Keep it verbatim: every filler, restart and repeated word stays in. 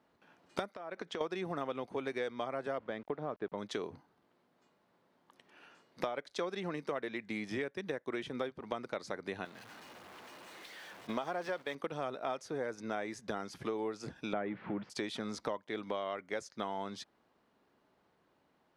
ਤਾਂ ਤਾਰਕ ਚੌਧਰੀ ਹੁਣਾਂ ਵੱਲੋਂ ਖੋਲ੍ਹੇ ਗਏ ਮਹਾਰਾਜਾ ਬੈਂਕੁਟ ਹਾਲ 'ਤੇ ਪਹੁੰਚੋ। ਤਾਰਕ ਚੌਧਰੀ ਹੁਣੀ ਤੁਹਾਡੇ ਲਈ ਡੀ ਜੇ ਅਤੇ ਡੈਕੋਰੇਸ਼ਨ ਦਾ ਵੀ ਪ੍ਰਬੰਧ ਕਰ ਸਕਦੇ ਹਨ। Maharaja Banquet Hall also has nice dance floors, live food stations, cocktail bar, guest lounge.